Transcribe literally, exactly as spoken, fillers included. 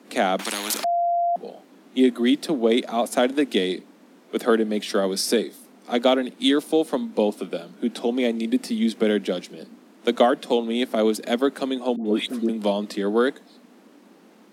cab, but I was uncomfortable. He agreed to wait outside of the gate with her to make sure I was safe. I got an earful from both of them, who told me I needed to use better judgment. The guard told me if I was ever coming home late from doing volunteer work,